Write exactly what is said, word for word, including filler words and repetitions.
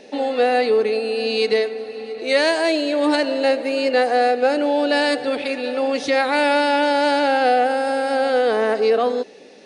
ما يريد يا أيها الذين آمنوا لا تحلوا شعائر الله